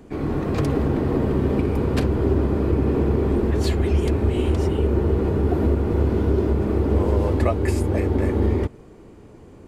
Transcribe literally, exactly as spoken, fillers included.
It's really amazing. Oh, trucks right there.